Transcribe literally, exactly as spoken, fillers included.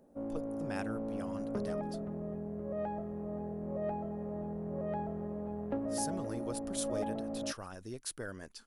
put the matter beyond a doubt. Semele was persuaded to try the experiment.